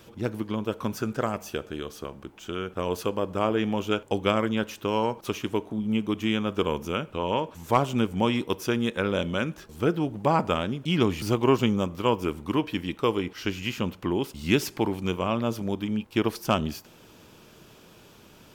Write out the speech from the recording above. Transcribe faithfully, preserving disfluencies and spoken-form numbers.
jak wygląda koncentracja tej osoby. Czy ta osoba dalej może ogarniać to, co się wokół niego dzieje na drodze. To ważny w mojej ocenie element. Według badań ilość zagrożeń na drodze w grupie wiekowej sześćdziesiąt plus jest porównywalna z młodymi kierowcami.